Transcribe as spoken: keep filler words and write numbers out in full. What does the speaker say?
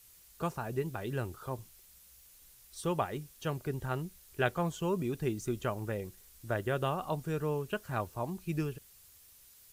Có phải đến bảy lần không? Số bảy trong Kinh Thánh là con số biểu thị sự trọn vẹn, và do đó ông Phêrô rất hào phóng khi đưa ra